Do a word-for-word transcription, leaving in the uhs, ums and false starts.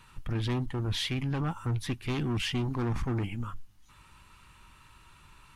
presente una sillaba anziché un singolo fonema.